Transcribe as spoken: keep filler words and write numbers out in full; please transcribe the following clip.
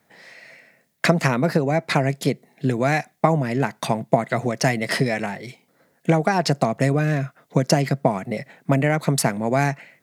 คำถามก็คือว่าภารกิจหรือว่าเป้าหมายหลักของปอดกับหัวใจเนี่ยคืออะไรเราก็อาจจะตอบได้ว่าหัวใจกับปอดเนี่ยมันได้รับคำสั่งมาว่า